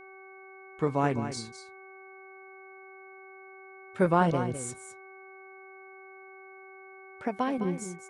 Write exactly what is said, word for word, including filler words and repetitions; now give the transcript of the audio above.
Providence. Providence. Providence.